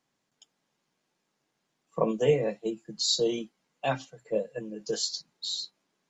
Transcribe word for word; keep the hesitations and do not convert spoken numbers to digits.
From there he could see Africa in the distance.